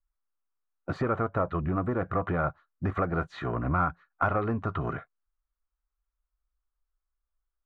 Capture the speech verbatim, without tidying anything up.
Si era trattato di una vera e propria deflagrazione, ma a rallentatore.